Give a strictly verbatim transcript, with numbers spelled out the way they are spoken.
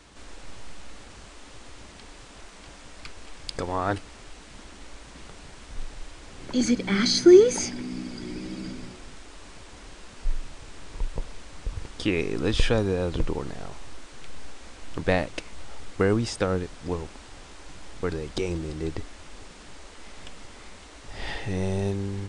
Come on. Is it Ashley's? Okay, let's try the other door now. We're back where we started, well, where the game ended. And